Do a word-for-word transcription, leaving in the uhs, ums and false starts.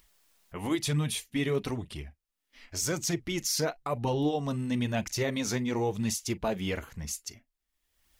Вытянуть вперед руки. Зацепиться обломанными ногтями за неровности поверхности.